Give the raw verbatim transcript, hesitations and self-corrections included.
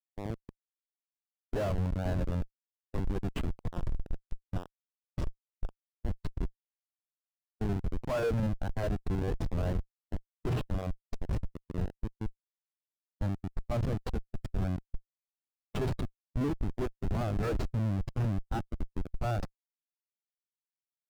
requirement I had to do this my and because of the just to look with the one works in the class